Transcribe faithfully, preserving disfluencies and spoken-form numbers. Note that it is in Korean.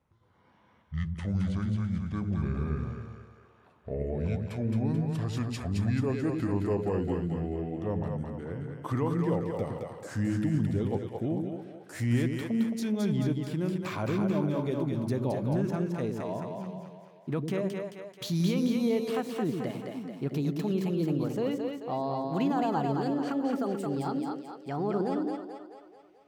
이통이 생기기 때문에 어, 이통은 사실 정밀하게 들여다봐야 되는 거가 맞는데 그런 게 없다. 귀에도 문제가 없고 귀의 통증을 일으키는 다른 영역에도 문제가 없는 상태에서 이렇게 비행기에 탔을 때 이렇게 이통이 생기는 것을 어, 우리나라 말로는 항공성 중이염, 영어로는